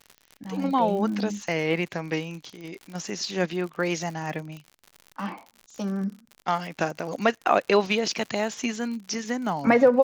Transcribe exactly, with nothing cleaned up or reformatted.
Tem Ai, uma outra bem série também que não sei se você já viu Grey's Anatomy. Ah, sim. Ai, tá, tá bom. Mas, ó, eu vi acho que até a season Mas dezenove. eu vou